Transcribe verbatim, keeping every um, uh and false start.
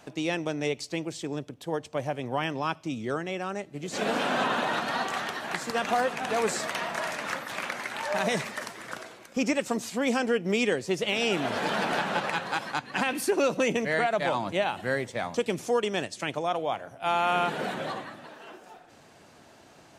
At the end, when they extinguished the Olympic torch by having Ryan Lochte urinate on it. Did you see that? Did you see that part? That was... I, he did it from three hundred meters, his aim. Absolutely incredible. Very talented. Yeah. Very talented. Took him forty minutes, drank a lot of water. Uh...